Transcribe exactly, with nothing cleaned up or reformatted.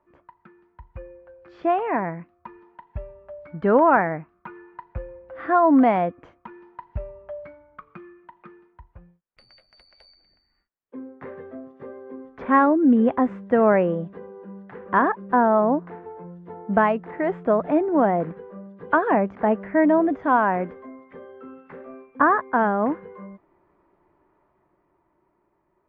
chair, door, helmet. Tell Me a Story. Uh-oh, by Crystal Inwood. Art by Colonel Matard. Uh-oh.